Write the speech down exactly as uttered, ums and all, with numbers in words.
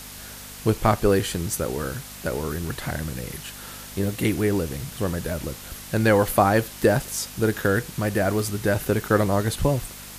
with populations that were that were in retirement age. You know, Gateway Living is where my dad lived. And there were five deaths that occurred. My dad was the death that occurred on August twelfth.